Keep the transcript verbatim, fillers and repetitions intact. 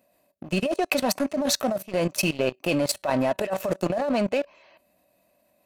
Diría yo que es bastante más conocida en Chile que en España, pero afortunadamente